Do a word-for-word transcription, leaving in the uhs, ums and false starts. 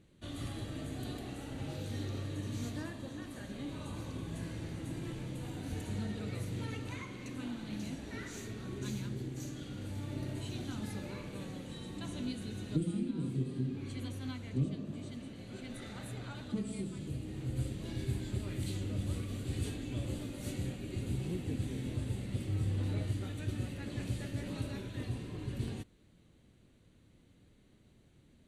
się zastanawia dziesięć tysięcy razy, ale potem nie ma.